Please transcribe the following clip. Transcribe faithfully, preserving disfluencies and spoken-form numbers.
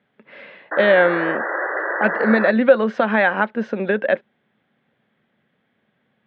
øhm, og, men alligevel så har jeg haft det sådan lidt, at